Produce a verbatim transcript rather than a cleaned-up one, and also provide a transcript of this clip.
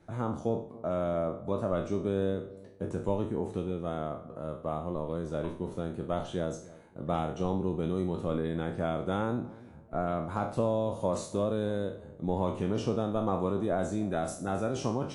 هم خب با توجه به اتفاقی که افتاده و به هر حال آقای ظریف گفتن که بخشی از برجام رو به نوعی مطالعه نکردن، حتی خواستار محاکمه شدن و مواردی از این دست. نظر شما